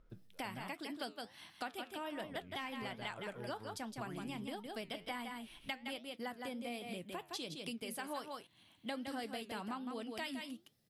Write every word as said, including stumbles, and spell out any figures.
Cả các lĩnh vực có thể coi luật đất đai là đạo luật gốc trong quản lý nhà nước về đất đai, đặc biệt là tiền đề để phát triển kinh tế xã hội, đồng thời bày tỏ mong muốn cai